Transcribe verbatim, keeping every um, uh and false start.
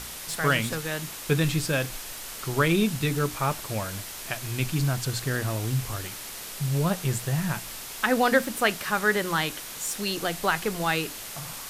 spring. So good. But then she said, Grave Digger popcorn at Mickey's Not So Scary Halloween Party. What is that? I wonder if it's like covered in like sweet, like black and white